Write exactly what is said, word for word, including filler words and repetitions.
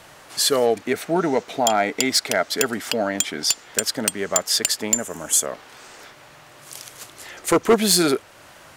So if we're to apply ace caps every four inches, that's going to be about sixteen of them or so. For purposes